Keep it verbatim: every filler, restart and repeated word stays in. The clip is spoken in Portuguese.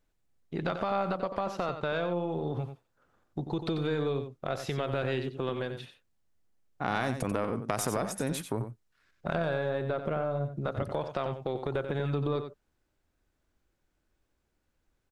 E dá pra, dá pra passar até o, o cotovelo acima da rede, pelo menos. Ah, então dá, passa bastante, pô. É, aí dá pra, dá pra cortar um pouco, dependendo do bloco.